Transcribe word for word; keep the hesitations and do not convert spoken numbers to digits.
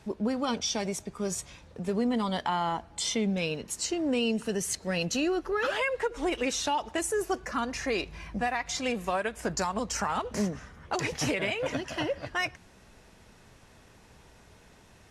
We won't show this because the women on it are too mean. It's too mean for the screen. Do you agree? I am completely shocked. This is the country that actually voted for Donald Trump. Mm. Are we kidding? Okay. Like.